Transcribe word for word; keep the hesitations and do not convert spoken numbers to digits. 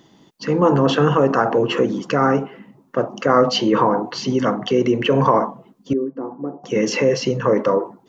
請問我想去大埔翠怡街佛教慈航士林紀念中學，要搭乜嘢車先去到